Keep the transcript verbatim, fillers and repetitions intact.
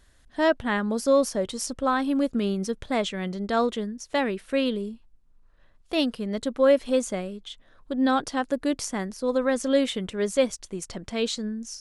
Her plan was also to supply him with means of pleasure and indulgence very freely, thinking that a boy of his age would not have the good sense or the resolution to resist these temptations.